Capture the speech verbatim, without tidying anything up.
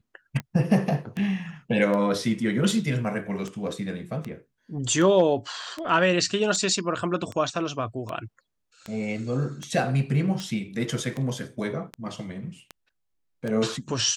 Pero sí, tío, yo no sé si tienes más recuerdos tú así de la infancia. Yo, pf, a ver, es que yo no sé si, por ejemplo, tú jugaste a los Bakugan. Eh, no lo- o sea, mi primo sí, de hecho sé cómo se juega, más o menos. Pero sí, Pues